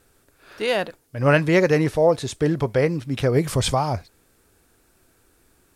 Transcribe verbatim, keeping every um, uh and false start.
Det er det. Men hvordan virker den i forhold til spil på banen? Vi kan jo ikke forsvare